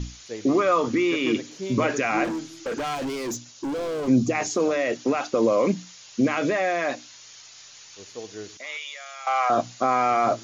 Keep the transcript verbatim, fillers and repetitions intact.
will be badad. Badad is lone, desolate, left alone. Naveh, the soldiers, a uh, uh,